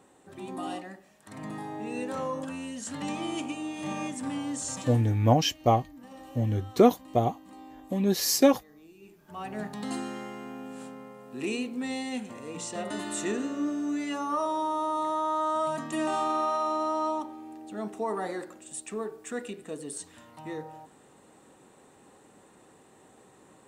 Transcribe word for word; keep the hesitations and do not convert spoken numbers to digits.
On ne mange pas, on ne dort pas, on ne sort pas. It's real important right here. It's tricky because it's here.